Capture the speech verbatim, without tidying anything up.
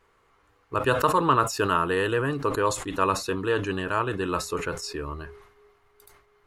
La piattaforma nazionale è l'evento che ospita l'assemblea generale dell'associazione.